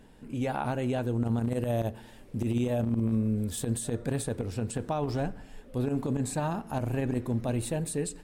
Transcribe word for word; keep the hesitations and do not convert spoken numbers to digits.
Ja, ara ja d'una manera, diríem, sense pressa però sense pausa, podrem començar a rebre compareixences